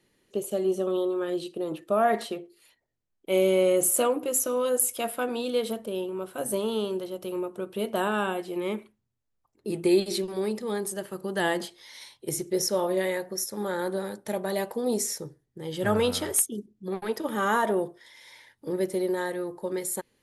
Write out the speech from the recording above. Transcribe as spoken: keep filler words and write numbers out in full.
especializam em animais de grande porte, é, são pessoas que a família já tem uma fazenda, já tem uma propriedade, né? E desde muito antes da faculdade, esse pessoal já é acostumado a trabalhar com isso, né? Geralmente é Aham. assim, muito raro um veterinário começar.